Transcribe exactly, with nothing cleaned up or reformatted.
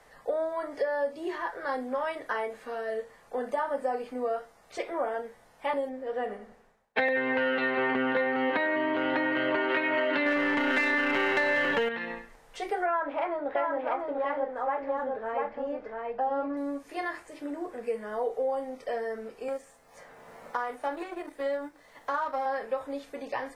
Und äh, die hatten einen neuen Einfall. Und damit sage ich nur, Chicken Run, Hennen rennen. Chicken Run, Hennen rennen aus dem Jahre zweitausenddrei, ähm, vierundachtzig Minuten genau und ähm, ist ein Familienfilm, aber doch nicht für die ganz